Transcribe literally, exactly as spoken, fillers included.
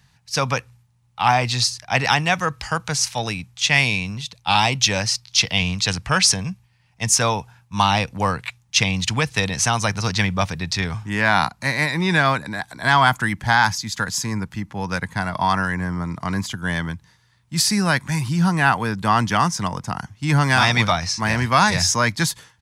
So, but I just, I, I never purposefully changed. I just changed as a person. And so my work changed with it. It sounds like that's what Jimmy Buffett did too. Yeah. And, and you know, now after he passed, you start seeing the people that are kind of honoring him on, on Instagram. And you see like, man, he hung out with Don Johnson all the time. He hung out Miami with Vice. Miami yeah. Vice. Yeah. Like just